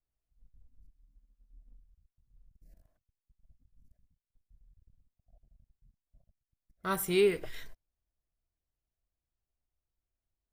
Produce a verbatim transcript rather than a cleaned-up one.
Ah sì,